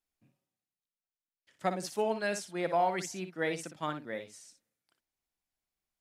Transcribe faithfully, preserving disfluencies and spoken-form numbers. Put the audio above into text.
From his fullness we have all received grace upon grace.